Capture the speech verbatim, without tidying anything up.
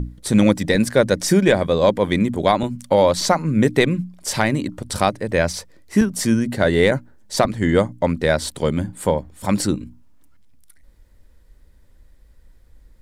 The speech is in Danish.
til nogle af de danskere, der tidligere har været op og vinde i programmet, og sammen med dem tegne et portræt af deres hidtidige karriere, samt høre om deres drømme for fremtiden.